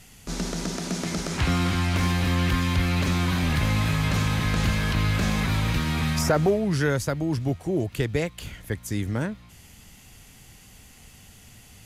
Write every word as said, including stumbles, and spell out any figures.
Ça bouge, ça bouge beaucoup au Québec, effectivement.